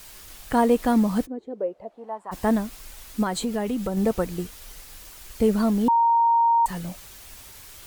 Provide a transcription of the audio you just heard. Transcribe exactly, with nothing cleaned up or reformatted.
काल एका महत्त्वाच्या बैठकीला जाताना माझी गाडी बंद पडली, तेव्हा मी झालो.